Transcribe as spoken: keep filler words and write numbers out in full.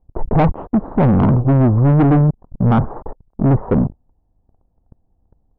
To catch the sound, we really must listen.